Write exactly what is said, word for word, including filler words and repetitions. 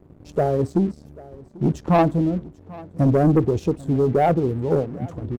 diocese, each continent, and then the bishops who will gather in Rome in twenty